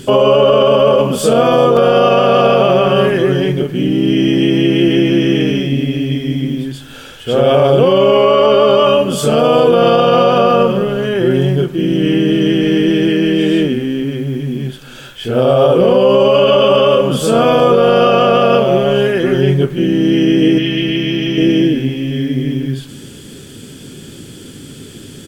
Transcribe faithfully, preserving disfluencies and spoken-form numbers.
allowing peace. Shalom, salam, bring peace. Shalom, salam, bring peace.